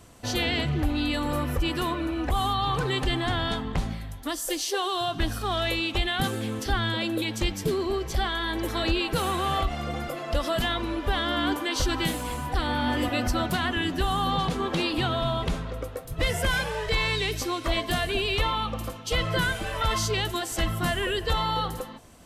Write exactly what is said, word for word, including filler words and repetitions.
چه میافتی دنبال دلم واسه شو بخوای دلم تنگت تو تنهایی گم دارم بد نشده قلب تو بردار بیا بزن دل تو به دریا که غم باشه واسه فردا